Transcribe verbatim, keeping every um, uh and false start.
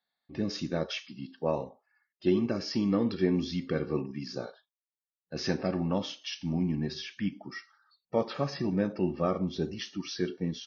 intensidade espiritual que ainda assim não devemos hipervalorizar. Assentar o nosso testemunho nesses picos pode facilmente levar-nos a distorcer quem